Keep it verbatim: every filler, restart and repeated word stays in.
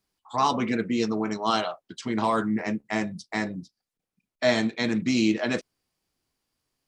probably going to be in the winning lineup between Harden and and and and and Embiid. And if